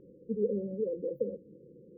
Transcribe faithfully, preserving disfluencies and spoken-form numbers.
วิดีโอเดี๋ยวเดี๋ยว